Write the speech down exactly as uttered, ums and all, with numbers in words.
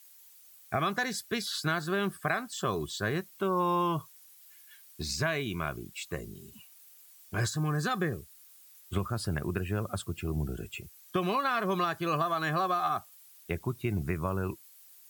A mám tady spis s názvem Francouz a je to zajímavý čtení. A já jsem ho nezabil. Zlocha se neudržel a skočil mu do řeči. To Molnár ho mlátil hlava nehlava a Jakutin vyvalil